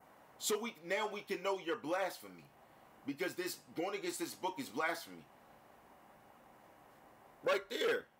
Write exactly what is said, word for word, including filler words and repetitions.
So we now we can know your blasphemy. Because this going against this book is blasphemy. Right there.